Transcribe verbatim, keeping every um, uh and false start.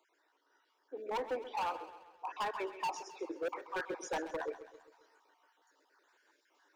In Morgan County, a highway passes through the Road Park of Sunbury.